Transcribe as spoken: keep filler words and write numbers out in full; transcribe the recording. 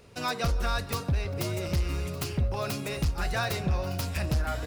Nga jota jo baby, bon be ajari no.